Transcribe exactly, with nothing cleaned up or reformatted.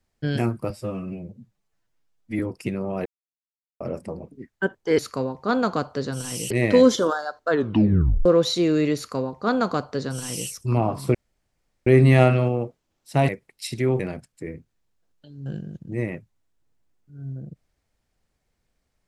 うん。なんかその、病気のあれからと思って。だってですか分かんなかったじゃないですか。当ね初はやっぱり恐ろしいウイルスか分かんなかったじゃないですえ。まあ、そか。れにあの、再治療じゃなくて、うん。ねうん